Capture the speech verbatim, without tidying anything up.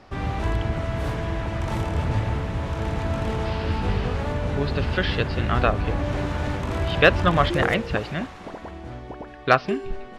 Wo ist der Fisch jetzt hin? Ah, da, okay. Ich werde es nochmal schnell einzeichnen lassen.